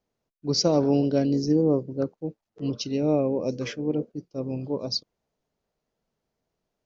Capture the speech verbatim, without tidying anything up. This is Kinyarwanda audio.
Gusa abunganizi be bavuga ko umukiriya wabo adashobora kwitaba ngo asohoke